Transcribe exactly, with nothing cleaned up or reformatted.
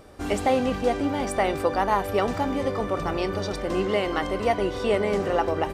Esta iniciativa está enfocada hacia un cambio de comportamiento sostenible en materia de higiene entre la población.